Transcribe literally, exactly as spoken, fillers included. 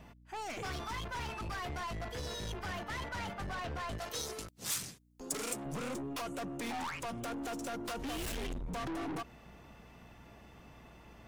Hey! Boy, boy, boy, boy, boy, boy, boy, boy, boy, boy, boy. Pata pim, pata ta ta ta ta.